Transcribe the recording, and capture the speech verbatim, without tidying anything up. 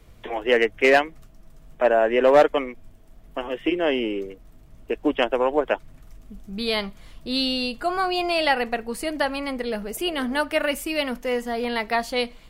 últimos días que quedan para dialogar con, con los vecinos y que escuchen esta propuesta. Bien. ¿Y cómo viene la repercusión también entre los vecinos, no? ¿Qué reciben ustedes ahí en la calle